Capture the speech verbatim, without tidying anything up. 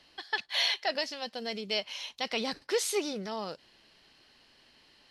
鹿児島隣で、なんか屋久杉の